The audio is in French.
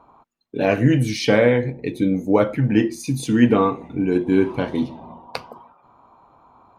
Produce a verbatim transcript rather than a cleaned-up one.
La rue du Cher est une voie publique située dans le de Paris.